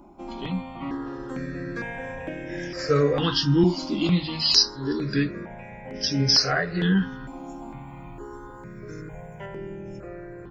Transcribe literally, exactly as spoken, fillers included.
Okay? So I want to move the images a little bit to the side here.